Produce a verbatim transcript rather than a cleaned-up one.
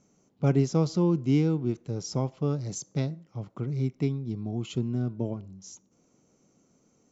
but it also deal with the softer aspect of creating emotional bonds